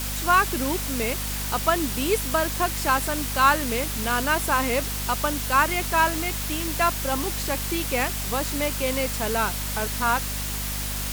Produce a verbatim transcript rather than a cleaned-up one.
पेशवाक रूपमे अपन बीस वर्षक शासनकालमे नाना साहेब अपन कार्यकालमे तीनटा प्रमुख शक्तिकेँ वशमे कयने छलाह अर्थात्